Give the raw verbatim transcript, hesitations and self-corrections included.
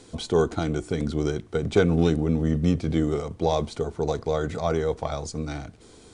store kind of things with it, but generally when we need to do a blob store for like large audio files and that,